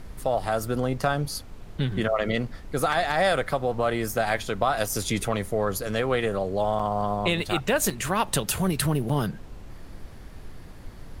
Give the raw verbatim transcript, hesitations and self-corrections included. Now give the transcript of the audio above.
fall has been lead times. Mm-hmm. You know what I mean? Because I, I had a couple of buddies that actually bought S S G twenty-fours, and they waited a long and time. And it doesn't drop till twenty twenty-one.